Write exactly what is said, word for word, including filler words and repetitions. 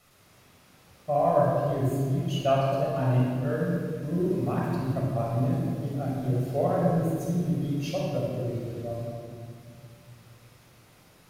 Power P L C startete eine Earn-Through-Marketing-Kampagne, die an ihr vorheriges Zielgebiet Schottland gerichtet war.